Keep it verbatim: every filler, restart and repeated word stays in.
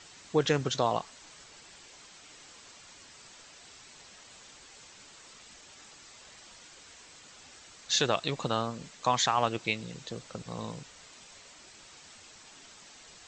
我真不知道了。是的，有可能刚杀了就给你，就可能